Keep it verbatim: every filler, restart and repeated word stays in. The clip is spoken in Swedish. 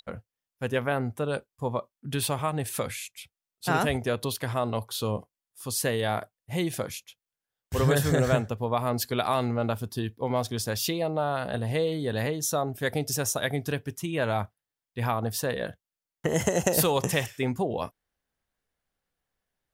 För att jag väntade på vad... Du sa han är först. Så ja. Då tänkte jag att då ska han också få säga hej först. Och då var jag tvungen att vänta på vad han skulle använda för typ... Om han skulle säga tjena eller hej eller hejsan. För jag kan inte, säga, jag kan inte repetera det Hanif säger. Så tätt in på.